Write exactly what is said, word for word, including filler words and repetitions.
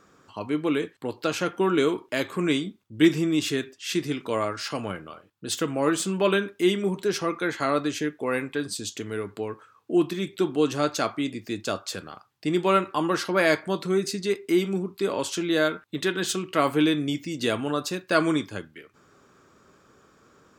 হবে বলে প্রত্যাশা করলেও এখনই বিধিনিষেধ শিথিল করার সময় নয়। মিস্টার মরিসন বলেন, এই মুহূর্তে সরকার সারা দেশের কোয়ারেন্টাইন সিস্টেমের ওপর অতিরিক্ত বোঝা চাপিয়ে দিতে চাচ্ছে না। তিনি বলেন, আমরা সবাই একমত হয়েছি যে এই মুহূর্তে অস্ট্রেলিয়ার ইন্টারন্যাশনাল ট্রাভেলের নীতি যেমন আছে তেমনই থাকবে।